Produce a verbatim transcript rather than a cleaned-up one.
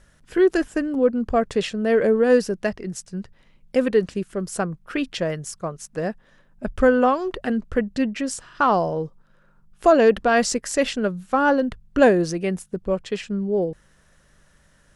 Through the thin wooden partition there arose at that instant, evidently from some creature ensconced there, a prolonged and prodigious howl, followed by a succession of violent blows against the partition wall.